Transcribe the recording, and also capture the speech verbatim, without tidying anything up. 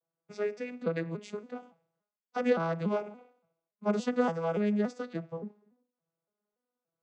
అయితే ఇంట్లోనే కూర్చుంటా. అది ఆదివారం. మరుసటి ఆదివారం ఏం చేస్తా చెప్పు?